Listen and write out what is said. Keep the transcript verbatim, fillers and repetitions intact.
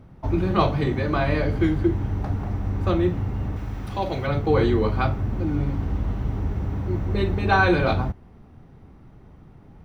เลื่อนออกไปอีกได้ไหมอ่ะคือคือตอนนี้พ่อผมกำลังป่วยอยู่อะครับมันไม่ไม่ได้เลยเหรอครับ